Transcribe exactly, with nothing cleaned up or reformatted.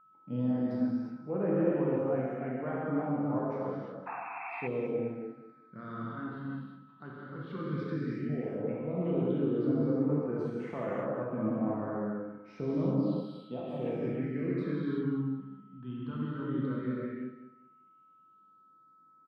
And what I did was I, I graphed them on the bar chart. So uh, I've, I've showed this to you before, but what I'm going to do is I'm going to put this chart up in our show notes. Yeah. So if you go to the www